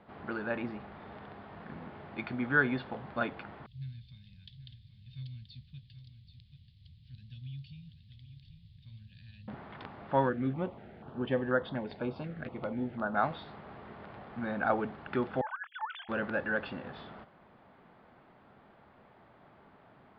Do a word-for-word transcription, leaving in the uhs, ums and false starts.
really that easy. It can be very useful. Like, if I wanted to put, if I wanted to put for the W key, the W key, if I wanted to add forward movement, whichever direction I was facing, like if I moved my mouse, then I would go forward, whatever that direction is.